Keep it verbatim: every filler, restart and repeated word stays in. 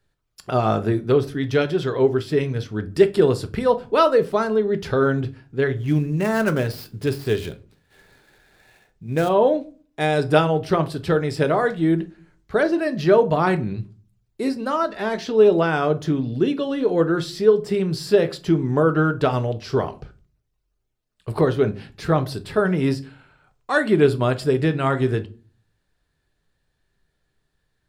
Uh, the, those three judges are overseeing this ridiculous appeal. Well, they finally returned their unanimous decision. No, as Donald Trump's attorneys had argued, President Joe Biden is not actually allowed to legally order SEAL Team six to murder Donald Trump. Of course, when Trump's attorneys argued as much, they didn't argue that